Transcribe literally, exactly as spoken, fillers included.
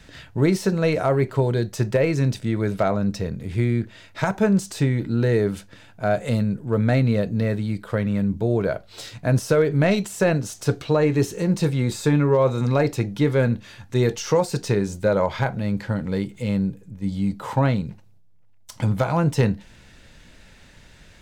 Recently, I recorded today's interview with Valentin, who happens to live uh, in Romania near the Ukrainian border. And so it made sense to play this interview sooner rather than later, given the atrocities that are happening currently in the Ukraine. And Valentin